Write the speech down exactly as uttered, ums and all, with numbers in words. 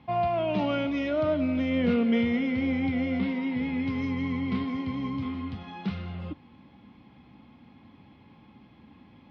Oh, when you're near me.